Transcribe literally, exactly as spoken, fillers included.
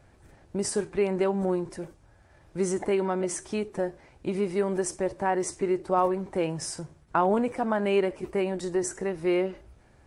Me surpreendeu muito. Visitei uma mesquita e vivi um despertar espiritual intenso. A única maneira que tenho de descrever